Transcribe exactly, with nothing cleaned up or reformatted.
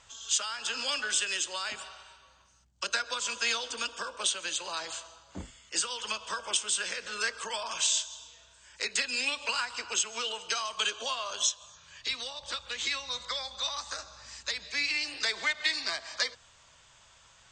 signs and wonders in his life, but that wasn't the ultimate purpose of his life. His ultimate purpose was to head to that cross. It didn't look like it was the will of God, but it was. He walked up the hill of Golgotha. They beat him. They whipped him. They